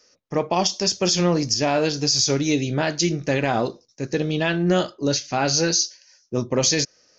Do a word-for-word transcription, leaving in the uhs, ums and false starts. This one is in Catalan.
Propostes personalitzades d'assessoria d'imatge integral, determinant-ne les fases del procés.